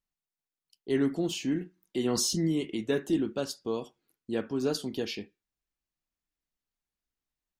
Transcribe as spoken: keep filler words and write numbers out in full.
Et le consul, ayant signé et daté le passeport, y apposa son cachet.